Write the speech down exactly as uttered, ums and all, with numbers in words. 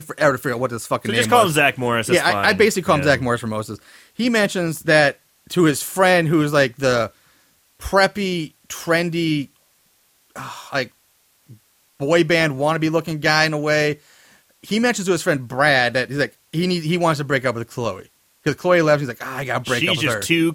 forever to figure out what this fucking so name was. So just call him Zach Morris. That's yeah, fine. I, I basically call him yeah. Zach Morris for most of this. He mentions that to his friend who's like the preppy, trendy, like boy band wannabe looking guy in a way. He mentions to his friend Brad that he's like he need, he wants to break up with Chloe because Chloe left. He's like, oh, I gotta break She's up with her. She's just too